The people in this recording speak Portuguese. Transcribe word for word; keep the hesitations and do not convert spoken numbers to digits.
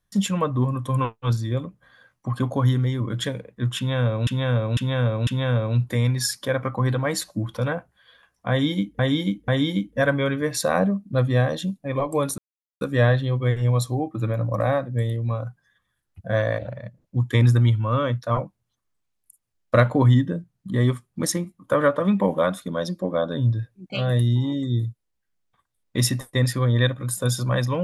sentindo uma dor no tornozelo, porque eu corria meio. Eu tinha, eu tinha, um, tinha, um, tinha, um, tinha um tênis que era para corrida mais curta, né? Aí, aí, aí era meu aniversário na viagem. Aí logo antes da viagem eu ganhei umas roupas da minha namorada, ganhei uma, é, o tênis da minha irmã e tal, pra corrida. E aí eu comecei, eu já tava empolgado, fiquei mais empolgado ainda. Entendi. Aí esse tênis que eu ganhei ele era para distâncias mais longas.